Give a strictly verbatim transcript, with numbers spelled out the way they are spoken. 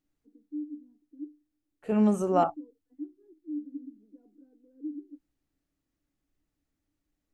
Kırmızılar.